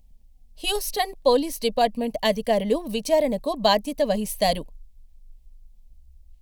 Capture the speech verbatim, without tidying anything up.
Houston police department అధికారులు విచారణకు బాధ్యత వహిస్తారు.